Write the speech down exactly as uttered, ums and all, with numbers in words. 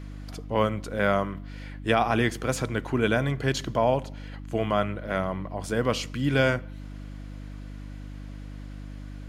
Und ähm, ja, AliExpress hat eine coole Landingpage gebaut, wo man ähm, auch selber Spiele